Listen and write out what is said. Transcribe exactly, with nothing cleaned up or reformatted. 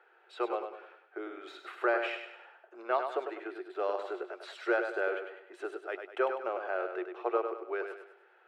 Someone who's fresh, not somebody who's exhausted and stressed out. He says, I don't know how they put up with